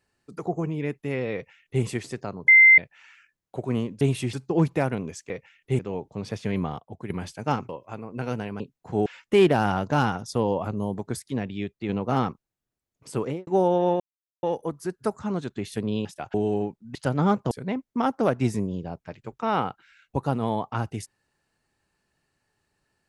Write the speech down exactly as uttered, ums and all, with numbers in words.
ずっとここに入れて練習してたので、ここに練習ずっと置いてあるんですけど、この写真を今送りましたが、あの、長くなりまに、こう、テイラーが、そう、あの、僕好きな理由っていうのが、そう、英語をずっと彼女と一緒にした、こう、したなと思うんですよね。まあ、あとはディズニーだったりとか、他のアーティスト、